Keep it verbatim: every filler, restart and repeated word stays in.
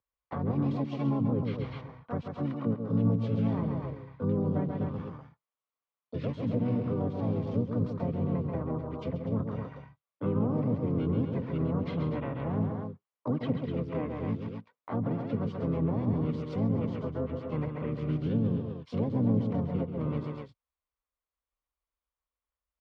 Она не совсем обычная, поскольку не материальна, не уловима. Я собираю голоса языком старинных домов Петербурга. Мемуары знаменитых и не очень горожан, очерки из газет, обрывки воспоминаний и сцены из художественных произведений, связанные с конкретными местами.